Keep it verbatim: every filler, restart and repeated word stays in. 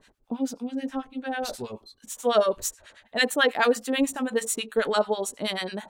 what was, what was I talking about? Slopes. Slopes. And it's like I was doing some of the secret levels in